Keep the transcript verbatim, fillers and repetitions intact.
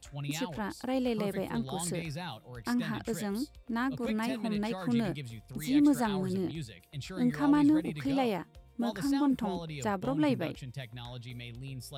मानसिफ्रा रायलायलायबाय आंखौसो आंहा ओजों ना गुरनाय हमनायखौनो जि मोजां मोनो ओंखामानो उखैलाया मोखां गन्थं जाब्रबलायबाय